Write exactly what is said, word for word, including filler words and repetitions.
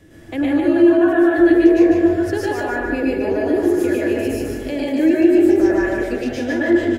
And when we look out to the future, so far we've been able to secure these in three different dimensions.